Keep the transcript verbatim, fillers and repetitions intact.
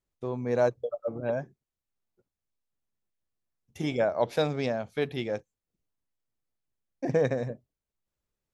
तो मेरा जवाब है। ठीक है, ऑप्शंस भी हैं फिर, ठीक है।